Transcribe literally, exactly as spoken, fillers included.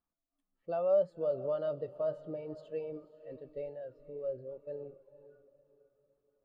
Flowers was one of the first mainstream entertainers who was openly